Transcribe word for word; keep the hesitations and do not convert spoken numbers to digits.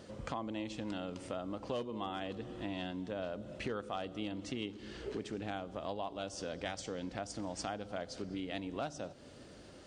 combination of uh, meclobamide and uh, purified D M T, which would have a lot less uh, gastrointestinal side effects, would be any less effective.